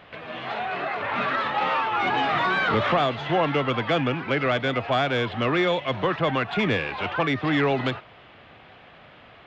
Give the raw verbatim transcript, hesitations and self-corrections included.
The crowd swarmed over the gunman, later identified as Mario Alberto Martinez, a twenty-three-year-old